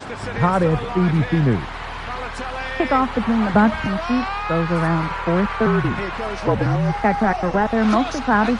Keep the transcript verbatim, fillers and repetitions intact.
Hot Edge A B C News. Kickoff between the Bucks and Chiefs goes around four thirty. We'll be Sky Tracker weather, mostly cloudy.